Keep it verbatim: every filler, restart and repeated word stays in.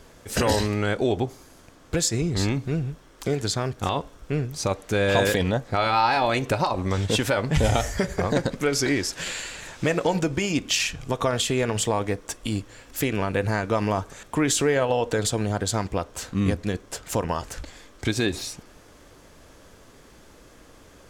Från Åbo. Precis. Mm. Mm. Intressant. Ja. Mm. Så att, eh, halvfinne? Ja, ja, inte halv, men tjugofem. ja. Ja. Precis. Men On the Beach var kanske genomslaget i Finland, den här gamla Chris Rea-låten som ni hade samplat mm. i ett nytt format. Precis.